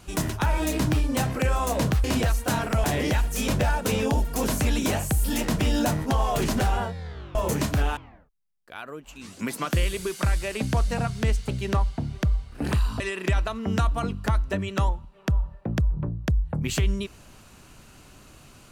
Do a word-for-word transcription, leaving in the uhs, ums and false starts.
Ай, меня прёт, я старой, я тебя бы укусил, если было можно, можно. Короче, мы смотрели бы про Гарри Поттера вместе кино, или рядом на пол, как домино. Мишень не...